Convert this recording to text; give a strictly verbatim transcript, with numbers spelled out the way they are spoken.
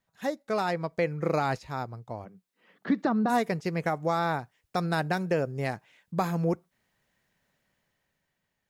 ให้กลายมาเป็นราชามังกรคือจำได้กันใช่ไหมครับว่าตำนานดั้งเดิมเนี่ยบาฮามุท